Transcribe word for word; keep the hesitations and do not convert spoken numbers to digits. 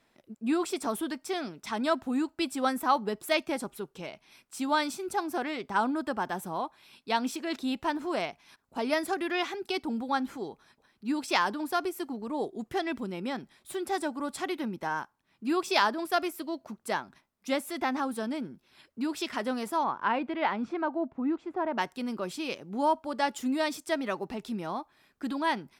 뉴욕시 저소득층 자녀 보육비 지원 사업 웹사이트에 접속해 지원 신청서를 다운로드 받아서 양식을 기입한 후에 관련 서류를 함께 동봉한 후 뉴욕시 아동서비스국으로 우편을 보내면 순차적으로 처리됩니다. 뉴욕시 아동서비스국 국장 제스 단하우저는 뉴욕시 가정에서 아이들을 안심하고 보육시설에 맡기는 것이 무엇보다 중요한 시점이라고 밝히며 그동안